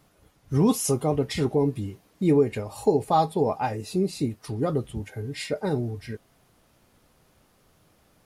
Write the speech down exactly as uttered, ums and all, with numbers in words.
如此高的质光比意味着后发座矮星系主要的组成是暗物质。